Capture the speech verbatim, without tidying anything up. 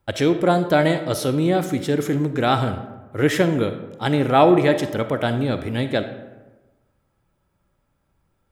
हाचे उपरांत ताणें असमिया फिचर फिल्म ग्राहन, रिशंग आनी राउड ह्या चित्रपटांनी अभिनय केलो.